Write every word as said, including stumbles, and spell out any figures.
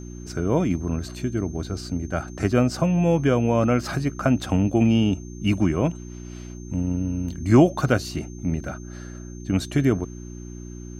그래서요, 이분을 스튜디오로 모셨습니다. 대전 성모병원을 사직한 전공의이고요. 음, 류옥하다 씨입니다. 지금 스튜디오 모...